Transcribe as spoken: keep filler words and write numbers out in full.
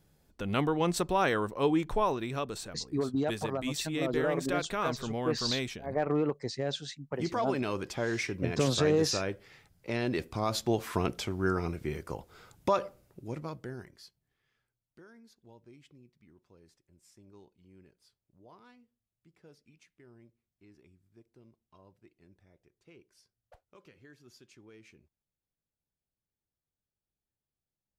the number one supplier of O E quality hub assemblies. Visit B C A bearings dot com for more information. You probably know that tires should match side to side and, if possible, front to rear on a vehicle. But what about bearings? Bearings, well, they need to be replaced in single units. Why? Because each bearing is a victim of the impact it takes. Okay, here's the situation.